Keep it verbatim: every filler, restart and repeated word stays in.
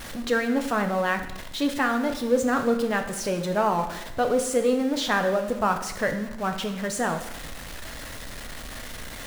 During the final act, she found that he was not looking at the stage at all, but was sitting in the shadow of the box curtain, watching herself.